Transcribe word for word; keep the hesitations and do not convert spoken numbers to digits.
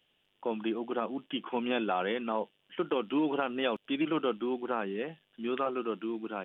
ကော်မတီဥက္ကဋ္ဌဦးတီခွန်မြတ်လာတယ်နောက်လွှတ်တော်ဒုဥက္ကဋ္ဌနှစ်ယောက်ပြည်သူ့လွှတ်တော်ဒုဥက္ကဋ္ဌရဲ့မျိုးသားလွှတ်တော်ဒုဥက္ကဋ္ဌ